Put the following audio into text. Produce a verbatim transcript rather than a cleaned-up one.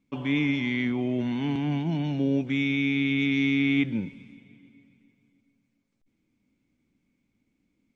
عربي مبين